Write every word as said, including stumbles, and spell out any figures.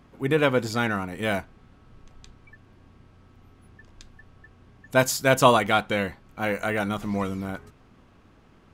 We did have a designer on it, yeah. That's that's all I got there. I, I got nothing more than that.